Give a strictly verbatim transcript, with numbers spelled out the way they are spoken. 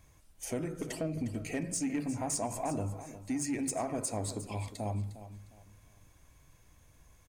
Völlig betrunken bekennt sie ihren Hass auf alle, die sie ins Arbeitshaus gebracht haben.